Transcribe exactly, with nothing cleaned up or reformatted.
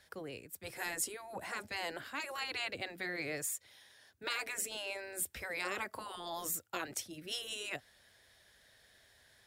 accolades because you have been highlighted in various magazines, periodicals, on T V.